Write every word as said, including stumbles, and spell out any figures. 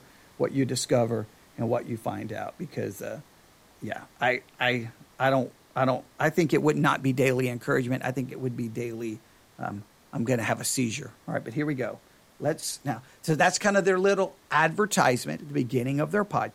what you discover and what you find out. Because, uh, yeah, I, I, I don't, I don't, I think it would not be daily encouragement. I think it would be daily, um, I'm going to have a seizure. All right, but here we go. Let's now. So that's kind of their little advertisement at the beginning of their podcast.